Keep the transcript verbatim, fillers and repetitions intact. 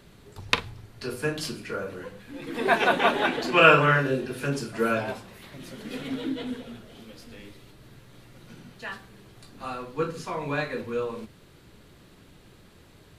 Defensive driver. That's what I learned in defensive driving. John. Uh, with the song Wagon Wheel.